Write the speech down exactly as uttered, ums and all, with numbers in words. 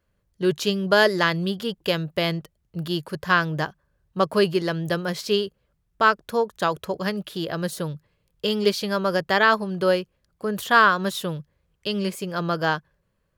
ꯂꯨꯆꯤꯡꯕ ꯂꯥꯟꯃꯤꯒꯤ ꯀꯦꯝꯄꯦꯟꯒꯤ ꯈꯨꯠꯊꯥꯡꯗ ꯃꯈꯣꯏꯒꯤ ꯂꯝꯗꯝ ꯑꯁꯤ ꯄꯥꯛꯊꯣꯛ ꯆꯥꯎꯊꯣꯛꯍꯟꯈꯤ ꯑꯃꯁꯨꯡ ꯏꯪ ꯂꯤꯁꯤꯡ ꯑꯃꯒ ꯇꯔꯥꯍꯨꯝꯗꯣꯢ ꯀꯨꯟꯊ꯭ꯔꯥ ꯑꯃꯁꯨꯡ ꯏꯪ ꯂꯤꯁꯤꯡ ꯑꯃꯒ